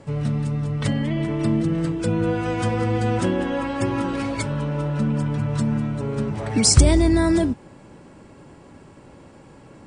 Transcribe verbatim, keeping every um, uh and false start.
I'm standing on the